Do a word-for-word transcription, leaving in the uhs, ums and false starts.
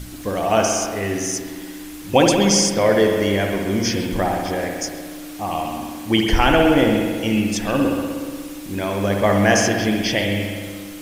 for us is once we started the Evolution project, um, we kind of went internal, you know, like our messaging changed.